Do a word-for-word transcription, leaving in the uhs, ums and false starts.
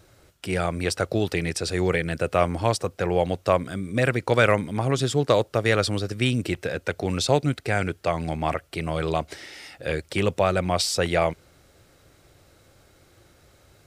Ja, ja sitä kuultiin itse asiassa juuri ennen tätä haastattelua, mutta Mervi Kovero, mä haluaisin sulta ottaa vielä sellaiset vinkit, että kun sä oot nyt käynyt tangomarkkinoilla kilpailemassa ja